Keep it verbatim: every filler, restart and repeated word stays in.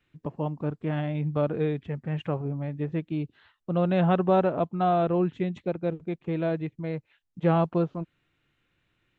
Perform करके आए हैं इस बार चैंपियंस ट्रॉफी में। जैसे कि उन्होंने हर बार अपना रोल चेंज कर करके खेला, जिसमें जहाँ पर